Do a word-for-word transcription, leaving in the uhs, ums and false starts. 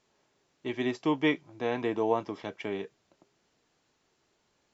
if it is too big then they don't want to capture it